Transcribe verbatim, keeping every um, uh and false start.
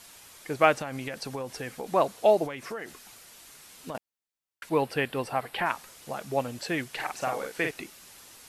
Because by the time you get to World Tier four, well, all the way through, like, World Tier does have a cap, like one and two caps out at fifty.